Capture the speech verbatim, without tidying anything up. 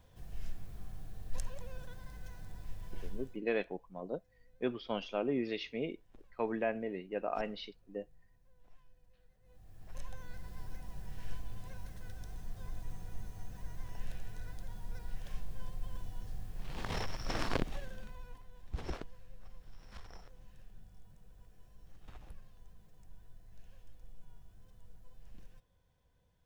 Bilerek okumalı ve bu sonuçlarla yüzleşmeyi kabullenmeli ya da aynı şekilde